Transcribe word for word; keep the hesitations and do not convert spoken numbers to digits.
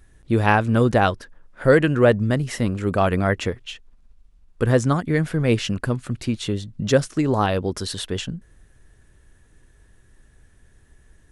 You have, no doubt, heard and read many things regarding our church. But has not your information come from teachers justly liable to suspicion?